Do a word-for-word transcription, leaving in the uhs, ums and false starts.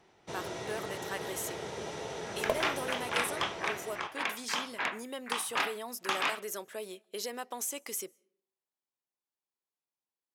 par peur d'être agressés. Et même dans les magasins, on voit peu de vigiles, ni même de surveillance de la part des employés. Et j'aime à penser que c'est